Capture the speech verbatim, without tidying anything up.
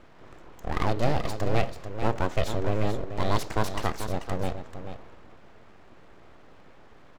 The idea is to make more profits for women, but less cost cuts we have to make.